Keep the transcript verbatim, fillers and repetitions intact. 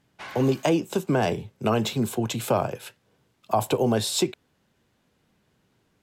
On the eighth of May, nineteen forty-five, after almost six